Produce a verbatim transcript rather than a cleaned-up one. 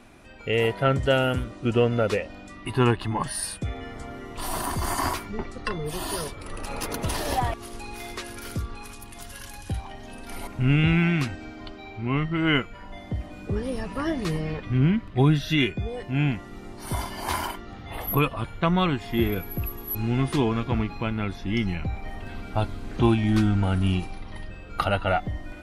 えー、担々うどん鍋いただきます。うーん、おいしい。これやばいね。うん、おいしい。ね、うん。これあったまるし、ものすごいお腹もいっぱいになるし、いいね。あっという間にカラカラ。